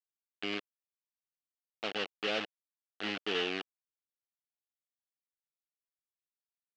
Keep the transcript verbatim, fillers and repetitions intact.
traddodiad yn byw